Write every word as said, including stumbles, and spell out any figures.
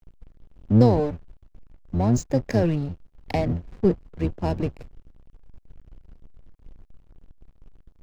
Knorr, Monster Curry, and Food Republic.